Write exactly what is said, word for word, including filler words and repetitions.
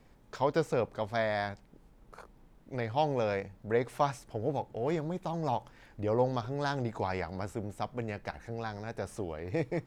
เขาจะเสิร์ฟกาแฟในห้องเลยเบรคฟาสต์ผมก็บอกโอ้ยยังไม่ต้องหรอกเดี๋ยวลงมาข้างล่างดีกว่าอยากมาซึมซับบรรยากาศข้างล่างน่าจะสวย